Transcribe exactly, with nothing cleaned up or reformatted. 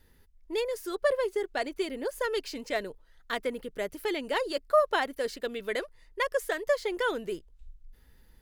నేను సూపర్వైజర్ పనితీరును సమీక్షించాను, అతనికి ప్రతిఫలంగా ఎక్కువ పారితోషికం ఇవ్వడం నాకు సంతోషంగా ఉంది.